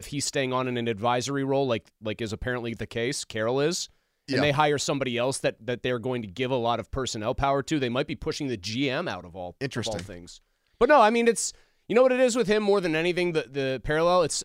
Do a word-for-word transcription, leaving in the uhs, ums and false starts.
if he's staying on in an advisory role, like like is apparently the case, Carroll is, and yeah. they hire somebody else that, that they're going to give a lot of personnel power to, they might be pushing the G M out of all, Interesting. Of all things. But no, I mean, it's, you know what it is with him more than anything, the, the parallel? It's